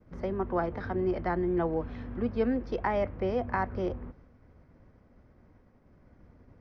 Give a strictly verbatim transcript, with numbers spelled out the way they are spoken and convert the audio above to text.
say matuwaay te xam ni daan nañ la woo lu jëm ci A R P A T